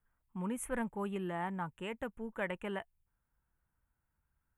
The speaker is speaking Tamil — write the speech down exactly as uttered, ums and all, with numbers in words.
முனீஸ்வரன் கோயில்ல நான் கேட்ட பூ கிடைக்கல.